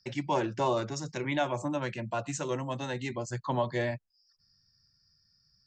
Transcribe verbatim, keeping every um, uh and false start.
equipo del todo. Entonces termina pasándome que empatizo con un montón de equipos. Es como que